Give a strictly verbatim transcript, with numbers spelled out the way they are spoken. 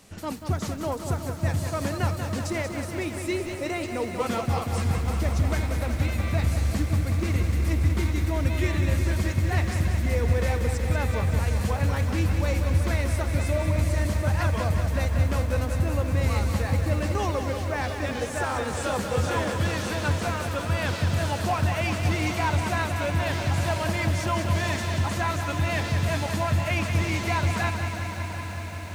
I'm crushing all suckers that's coming up. The champ is me, see? It ain't no runner-up. I'm catching records, I'm getting vexed. You can forget it if you think you're gonna get it and rip it next. Yeah, whatever's clever. Like what? And like heat wave, I'm slaying suckers always and forever. Letting you know that I'm still a man. And killing all the rip rap in the silence of the showbiz. And I'm signed to limb. And my partner A T got a sign to limb. I said my name is Showbiz. I signed to limb. And my partner A T got a sign to limb.